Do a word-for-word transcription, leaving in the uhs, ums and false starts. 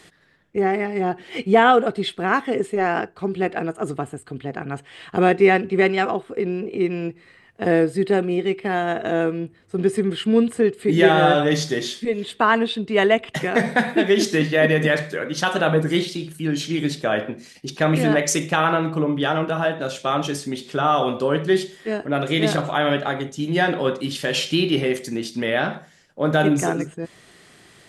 Ja, ja, ja. Ja, und auch die Sprache ist ja komplett anders. Also was ist komplett anders? Aber die, die werden ja auch in, in äh, Südamerika ähm, so ein bisschen beschmunzelt für Ja, ihre, für richtig. den spanischen Dialekt, gell? Richtig, ja, der, der, ich hatte damit richtig viele Schwierigkeiten. Ich kann mich mit Ja, Mexikanern, Kolumbianern unterhalten, das Spanisch ist für mich klar und deutlich. ja, Und dann rede ich ja. auf einmal mit Argentiniern und ich verstehe die Hälfte nicht mehr. Und dann Geht gar nichts mehr.